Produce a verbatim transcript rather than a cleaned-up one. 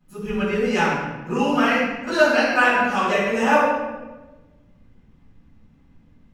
สุพิมพ์วันนี้หรือยังรู้ไหมเรื่องนั้นกลายเป็นข่าวใหญ่ไปแล้ว